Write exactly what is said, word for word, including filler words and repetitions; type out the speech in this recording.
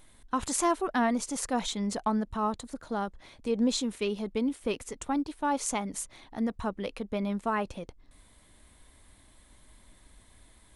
After several earnest discussions on the part of the club, the admission fee had been fixed at twenty-five cents and the public had been invited.